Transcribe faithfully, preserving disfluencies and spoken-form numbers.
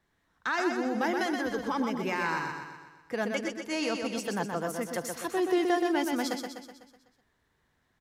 아이고 말만 들어도 고맙네 그랴. 그런데 그때 옆에 계시던 아빠가 슬쩍 삽을 들더니 말씀하셨